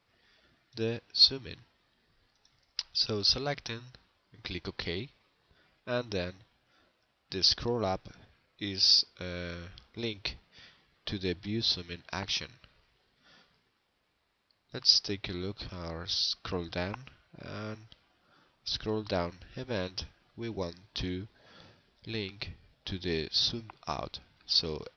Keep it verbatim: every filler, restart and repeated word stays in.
the zoom in. So selecting and click OK, and then the scroll up is uh, linked to the view zoom in action. Let's take a look or scroll down, and scroll down event we want to link to the zoom out. So